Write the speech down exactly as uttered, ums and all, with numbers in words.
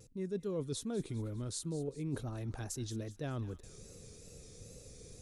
Near the door of the smoking room, a small incline passage led downward.